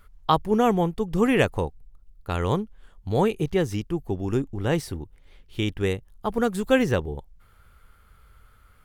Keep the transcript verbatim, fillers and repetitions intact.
আপোনাৰ মনটোক ধৰি ৰাখক কাৰণ মই এতিয়া যিটো ক'বলৈ ওলাইছো সেইটোৱে আপোনাক জোকাৰি যাব।